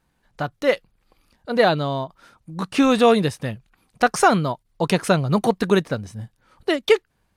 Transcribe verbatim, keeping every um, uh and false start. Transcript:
経ってであの球場にですねたくさんのお客さんが残ってくれてたんですね。で結